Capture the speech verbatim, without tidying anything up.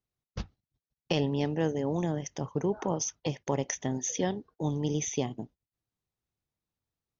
El miembro de uno de estos grupos es por extensión un miliciano.